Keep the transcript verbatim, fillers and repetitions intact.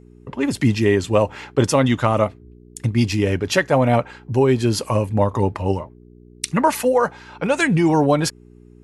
I believe it's B G A as well, but it's on Yucata and B G A. But check that one out, Voyages of Marco Polo. Number four, another newer one is